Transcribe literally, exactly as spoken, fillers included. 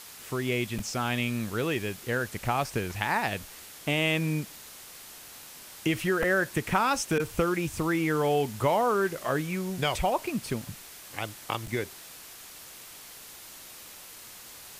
free agent signing, really, that Eric DeCosta has had. And if you're Eric DeCosta, thirty-three-year-old guard, are you no. talking to him? I'm I'm good.